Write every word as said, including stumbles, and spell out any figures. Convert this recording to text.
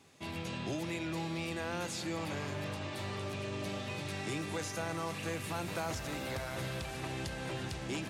Un'illuminazione in questa notte fantastica, in